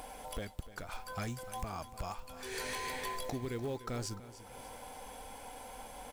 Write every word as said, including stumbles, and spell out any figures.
Pepka, ay papá, cubrebocas.